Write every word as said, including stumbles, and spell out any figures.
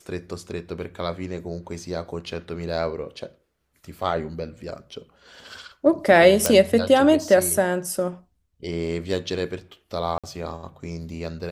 stretto stretto, perché alla fine comunque sia con centomila euro, cioè ti fai un bel viaggio, ti fai Ok, un sì, bel viaggio effettivamente ha così senso. e viaggerei per tutta l'Asia, quindi andrei